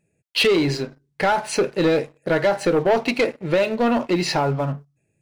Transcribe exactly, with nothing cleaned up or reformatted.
Chase, Kaz e le ragazze robotiche vengono e li salvano.